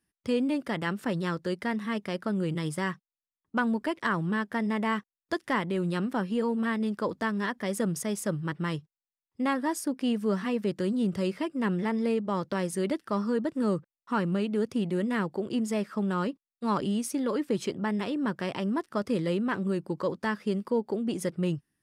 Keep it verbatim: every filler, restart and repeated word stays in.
thế nên cả đám phải nhào tới can hai cái con người này ra. Bằng một cách ảo ma Canada, tất cả đều nhắm vào Hyoma nên cậu ta ngã cái rầm say sẩm mặt mày. Nagatsuki vừa hay về tới nhìn thấy khách nằm lăn lê bò toài dưới đất có hơi bất ngờ, hỏi mấy đứa thì đứa nào cũng im re không nói, ngỏ ý xin lỗi về chuyện ban nãy mà cái ánh mắt có thể lấy mạng người của cậu ta khiến cô cũng bị giật mình.